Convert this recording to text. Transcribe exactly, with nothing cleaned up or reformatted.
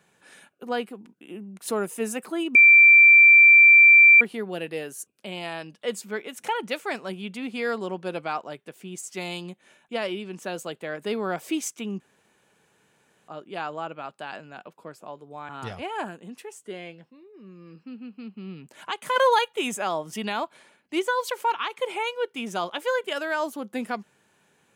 like sort of physically. Hear what it is, and it's very it's kind of different. Like, you do hear a little bit about like the feasting. Yeah, it even says like they're they were a feasting. Uh, yeah, a lot about that, and that of course all the wine. Uh, yeah. yeah, interesting. Hmm. I kind of like these elves. You know, these elves are fun. I could hang with these elves. I feel like the other elves would think I'm